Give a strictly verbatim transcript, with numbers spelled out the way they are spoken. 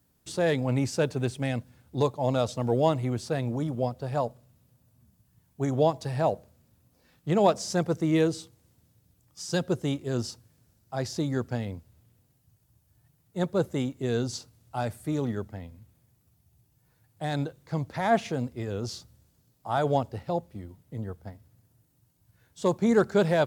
saying when he said to this man, look on us. Number one, he was saying, we want to help. We want to help. You know what sympathy is? Sympathy is, I see your pain. Empathy is, I feel your pain. And compassion is, I want to help you in your pain. So Peter could have